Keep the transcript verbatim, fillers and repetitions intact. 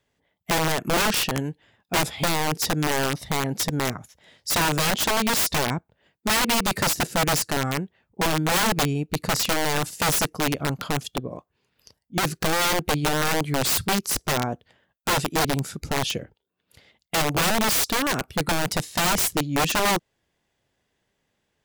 and that motion of hand to mouth, hand to mouth. So eventually you stop, maybe because the food is gone, or maybe because you're now physically uncomfortable. You've gone beyond your sweet spot of eating for pleasure. And when you stop, you're going to face the usual